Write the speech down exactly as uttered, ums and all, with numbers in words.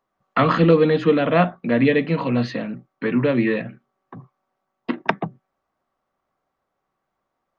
Angelo venezuelarra gariarekin jolasean, Perura bidean.